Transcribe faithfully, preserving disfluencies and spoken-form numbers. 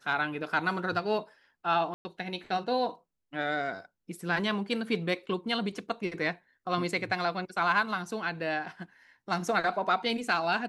sekarang gitu. Karena menurut aku uh, untuk technical tuh uh, istilahnya mungkin feedback loop-nya lebih cepat gitu ya. Kalau misalnya kita ngelakukan kesalahan langsung ada langsung ada pop up-nya ini salah